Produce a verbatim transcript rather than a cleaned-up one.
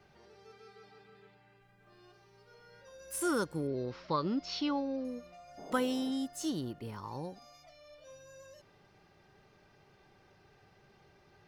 自古逢秋悲寂寥。